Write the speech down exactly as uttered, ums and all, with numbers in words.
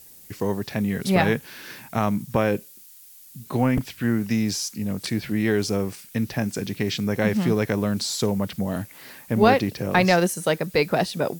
for over ten years, yeah. right? Um, but going through these, you know, two, three years of intense education, like mm-hmm. I feel like I learned so much more and what, more details. I know this is like a big question, but